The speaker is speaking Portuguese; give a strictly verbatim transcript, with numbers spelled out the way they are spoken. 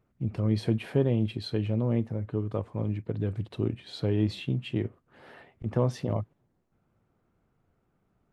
Então isso é diferente, isso aí já não entra naquilo que eu tava falando de perder a virtude, isso aí é instintivo. Então assim, ó,